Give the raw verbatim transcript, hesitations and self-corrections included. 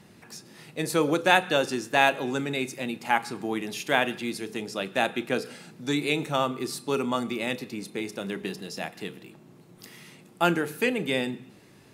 And so what that does is that eliminates any tax avoidance strategies or things like that, because the income is split among the entities based on their business activity. Under Finnegan,